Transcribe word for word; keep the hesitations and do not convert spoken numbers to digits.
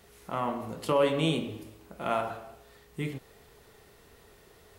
Um, that's all you need. Uh, you can